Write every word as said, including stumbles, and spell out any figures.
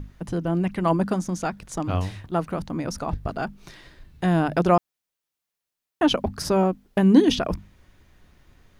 tiden. Necronomicon som sagt, som ja. Lovecraft var med och skapade. Uh, jag drar kanske också en ny shout